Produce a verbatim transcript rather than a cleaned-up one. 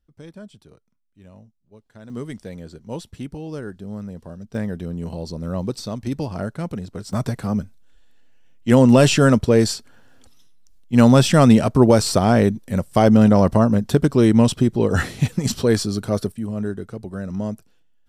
pay attention to it. You know, what kind of moving thing is it? Most people that are doing the apartment thing are doing U-Hauls on their own, but some people hire companies, but it's not that common. You know, unless you're in a place, you know, unless you're on the Upper West Side in a five million dollars apartment, typically most people are in these places that cost a few hundred, a couple grand a month.